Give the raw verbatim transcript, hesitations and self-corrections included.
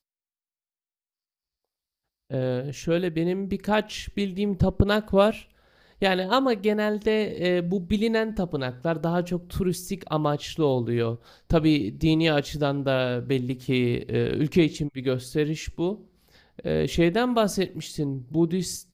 Ee, şöyle benim birkaç bildiğim tapınak var. Yani ama genelde e, bu bilinen tapınaklar daha çok turistik amaçlı oluyor. Tabii dini açıdan da belli ki e, ülke için bir gösteriş bu. Ee, şeyden bahsetmiştin. Budist